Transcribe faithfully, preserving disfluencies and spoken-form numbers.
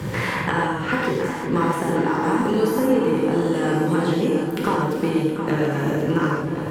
حكت مع السادة الأعلام إنه السيدة المهاجرة قامت ب